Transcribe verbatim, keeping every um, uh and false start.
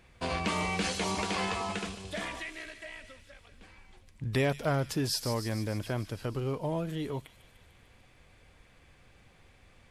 Det är tisdagen den femte februari och